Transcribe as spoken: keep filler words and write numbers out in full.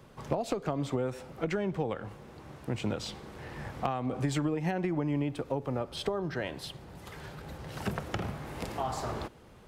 It also comes with a drain puller. I mentioned this. Um, these are really handy when you need to open up storm drains. Awesome.